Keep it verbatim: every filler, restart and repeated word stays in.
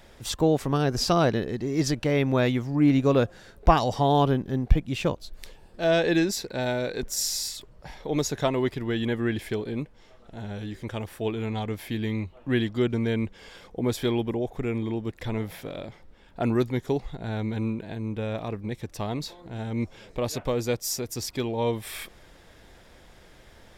score from either side. It, it is a game where you've really got to battle hard and, and pick your shots. Uh, it is. Uh, it's almost a kind of wicket where you never really feel in. Uh, you can kind of fall in and out of feeling really good and then almost feel a little bit awkward and a little bit kind of uh, unrhythmical um, and, and uh, out of nick at times. Um, but I suppose that's that's a skill of